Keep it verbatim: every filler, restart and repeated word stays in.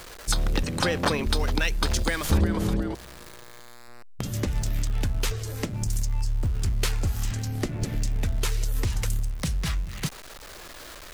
At the crib playing Fortnite with your grandma. grandma, grandma.